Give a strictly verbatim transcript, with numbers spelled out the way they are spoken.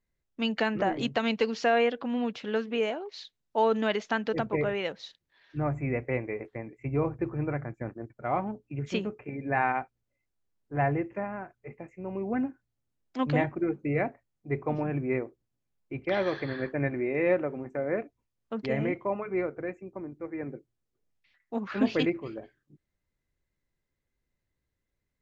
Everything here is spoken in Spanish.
Me encanta. ¿Y Mm, también te gusta ver como mucho los videos? ¿O no eres tanto tampoco de Depe- videos? no, sí, depende, depende. Si yo estoy cogiendo la canción en el trabajo y yo Sí. siento que la, la letra está siendo muy buena, Ok. me da curiosidad de cómo es Ujú. el video. ¿Y qué hago? Que me meto en el video, lo comienzo a ver Ok. y ahí me como el video, tres, cinco minutos viendo. Uf, Como película.